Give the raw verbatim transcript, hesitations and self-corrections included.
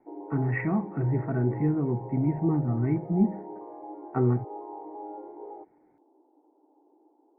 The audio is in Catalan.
En això es diferencia de l'optimisme de Leibniz en la